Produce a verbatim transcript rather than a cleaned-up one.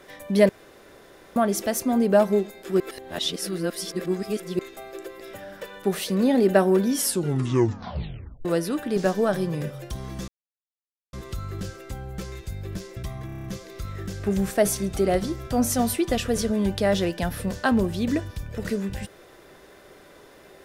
Bien l'espacement des barreaux pour effacer sous office de ouvriers divers. Pour finir, les barreaux lisses seront bien plus oiseaux que les barreaux à rainures. Pour vous faciliter la vie, pensez ensuite à choisir une cage avec un fond amovible pour que vous puissiez